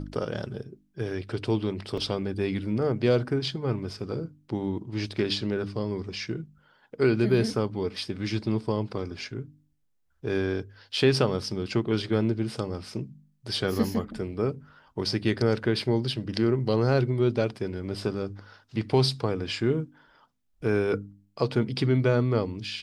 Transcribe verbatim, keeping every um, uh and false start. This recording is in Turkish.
Hatta yani e, kötü oluyorum sosyal medyaya girdiğimde ama bir arkadaşım var mesela. Bu vücut geliştirmeyle falan uğraşıyor. Öyle Hı de bir hı. hesabı var işte vücudunu falan paylaşıyor. E, Şey sanarsın böyle çok özgüvenli biri sanarsın dışarıdan baktığında. Oysa ki yakın arkadaşım olduğu için biliyorum bana her gün böyle dert yanıyor. Mesela bir post paylaşıyor. E, Atıyorum iki bin beğenme almış.